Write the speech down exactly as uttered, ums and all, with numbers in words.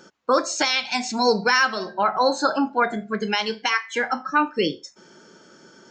Both sand and small gravel are also important for the manufacture of concrete.